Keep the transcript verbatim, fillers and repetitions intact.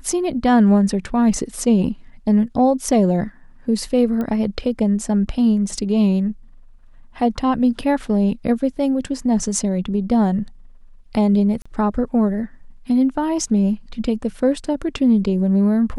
I'd seen it done once or twice at sea, and an old sailor, whose favor I had taken some pains to gain, had taught me carefully everything which was necessary to be done, and in its proper order, and advised me to take the first opportunity when we were in port